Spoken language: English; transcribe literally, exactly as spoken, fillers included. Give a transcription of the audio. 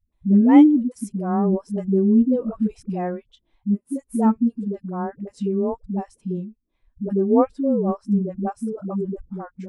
The man with the cigar was at the window of his carriage, and said something to the guard as he rolled past him, but the words were lost in the bustle of the departure.